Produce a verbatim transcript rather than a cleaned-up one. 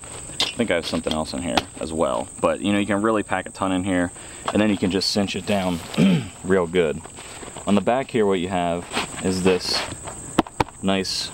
I think I have something else in here as well. But you know, you can really pack a ton in here, and then you can just cinch it down real good. On the back here, what you have is this nice